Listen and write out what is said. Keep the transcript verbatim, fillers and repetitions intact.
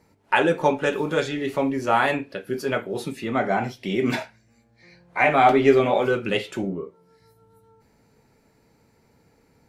Alle komplett unterschiedlich vom Design. Das wird es in der großen Firma gar nicht geben. Einmal habe ich hier so eine olle Blechtube.